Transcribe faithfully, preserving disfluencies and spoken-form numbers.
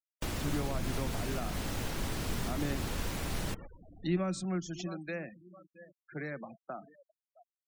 두려워하지도 말라. 아멘. 이 말씀을 주시는데 그래 맞다.